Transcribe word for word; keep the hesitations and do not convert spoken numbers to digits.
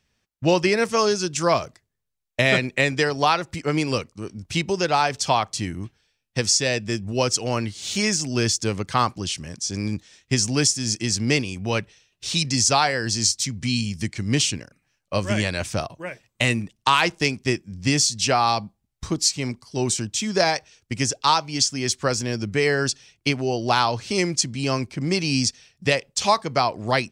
Well, the N F L is a drug. And and there are a lot of people. I mean, look, people that I've talked to have said that what's on his list of accomplishments, and his list is is many, what he desires is to be the commissioner of right. the N F L. Right. And I think that this job puts him closer to that, because obviously as president of the Bears, it will allow him to be on committees that talk about right